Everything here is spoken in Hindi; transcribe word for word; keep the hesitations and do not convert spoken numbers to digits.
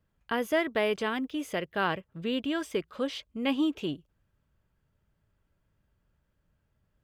अज़रबैजान की सरकार वीडियो से खुश नहीं थी।